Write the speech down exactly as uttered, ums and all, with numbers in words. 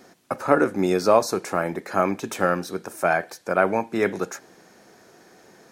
A part of me is also trying to come to terms with the fact that I won't be able to tr-